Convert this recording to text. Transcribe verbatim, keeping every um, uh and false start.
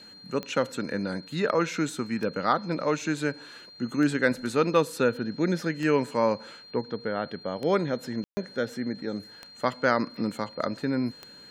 Wirtschafts- und Energieausschuss sowie der beratenden Ausschüsse. Ich begrüße ganz besonders für die Bundesregierung Frau Doktor Beate Baron. Herzlichen Dank, dass Sie mit Ihren Fachbeamten und Fachbeamtinnen